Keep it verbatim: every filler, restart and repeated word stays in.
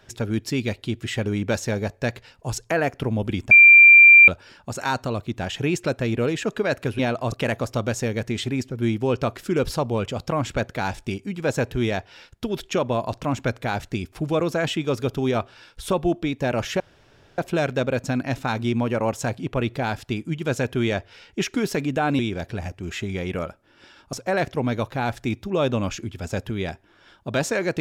résztvevő cégek képviselői beszélgettek az elektromobilitás, az átalakítás részleteiről, és a következő jel a kerekasztal beszélgetés résztvevői voltak Fülöp Szabolcs, a Transpet Kft. Ügyvezetője, Tóth Csaba, a Transpet Kft. Fuvarozási igazgatója, Szabó Péter, a Schaeffler Debrecen ef á gé Magyarország Ipari Kft. Ügyvezetője, és Kőszegi Dániel évek lehetőségeiről. Az Elektromega Kft. Tulajdonos ügyvezetője. A beszélgetés